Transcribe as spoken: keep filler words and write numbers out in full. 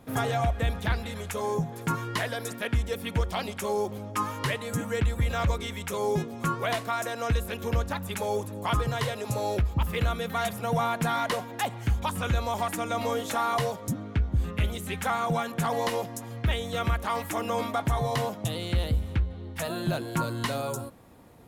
Fire up them candy me too. Tell them Mister D J fi go turn it up. Ready we ready we now go give it up. Work hard and no listen to no chatty mouth. Come in here anymore. I feel on me vibes no water though. Hey, hustle them a hustle them on shower. And you see car one tower. Man, you're my town for number power. Hey, hey, hello, hello, hello.